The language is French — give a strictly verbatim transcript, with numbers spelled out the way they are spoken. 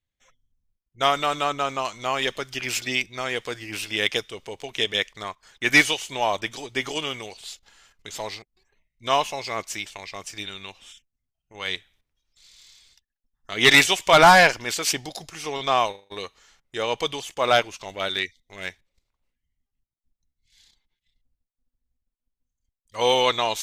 Non, non, non, non, non, non, il n'y a pas de grizzly. Non, il n'y a pas de grizzly, inquiète-toi pas. Pas au Québec, non. Il y a des ours noirs, des gros, des gros nounours. Mais ils sont, gen- non, ils sont gentils. Ils sont gentils, les nounours. Oui. Alors, il y a les ours polaires, mais ça, c'est beaucoup plus au nord, là. Il n'y aura pas d'ours polaires où ce qu'on va aller. Ouais. Oh non,